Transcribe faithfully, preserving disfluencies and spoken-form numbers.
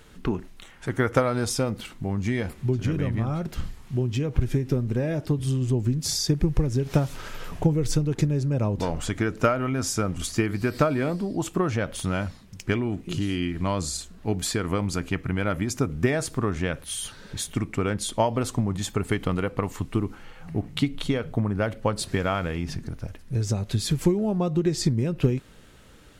Tudo. Secretário Alessandro, bom dia. Bom dia, Leonardo. Bom dia, prefeito André, a todos os ouvintes. Sempre um prazer estar conversando aqui na Esmeralda. Bom, o secretário Alessandro esteve detalhando os projetos, né? Pelo Isso. que nós observamos aqui à primeira vista, dez projetos estruturantes, obras, como disse o prefeito André, para o futuro. O que, que a comunidade pode esperar aí, secretário? Exato. Esse foi um amadurecimento aí